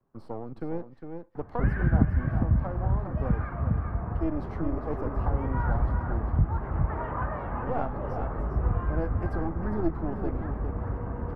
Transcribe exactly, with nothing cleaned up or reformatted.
soul into it. The parts may not be from Taiwan, but it is true. It's a Taiwanese watch experience. Yeah, and it, it's a really cool thing.